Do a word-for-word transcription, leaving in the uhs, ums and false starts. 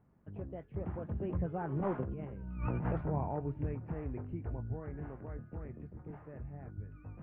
Trip that trip was fake cause I know the game. That's why I always maintain to keep my brain in the right frame just in case that happens.